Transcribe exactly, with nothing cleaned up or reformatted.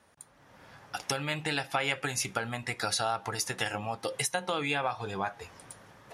Actualmente la falla principalmente causada por este terremoto está todavía bajo debate.